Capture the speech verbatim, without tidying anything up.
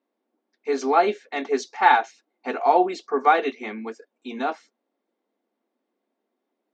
His life and his path had always provided him with enough